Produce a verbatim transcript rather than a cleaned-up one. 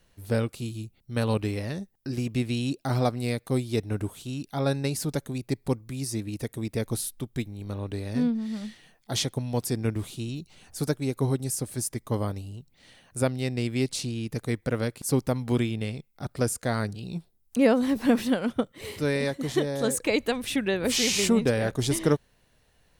velký melodie, líbivý a hlavně jako jednoduchý, ale nejsou takový ty podbízivý, takový ty jako stupidní melodie, mm-hmm. až jako moc jednoduchý, jsou takový jako hodně sofistikovaný. Za mě největší takový prvek jsou tam buríny a tleskání. Jo, to je pravda, no. To je jakože... Tleskají tam všude. Všude, jakože skoro